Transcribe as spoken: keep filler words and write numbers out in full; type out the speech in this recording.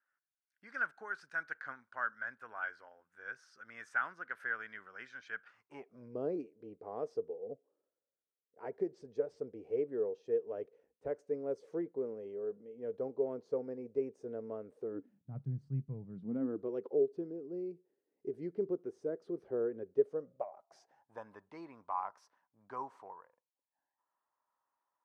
You can, of course, attempt to compartmentalize all of this. I mean, it sounds like a fairly new relationship. It might be possible. I could suggest some behavioral shit like texting less frequently, or, you know, don't go on so many dates in a month, or not doing sleepovers, whatever. But, like, ultimately, if you can put the sex with her in a different box than the dating box, go for it.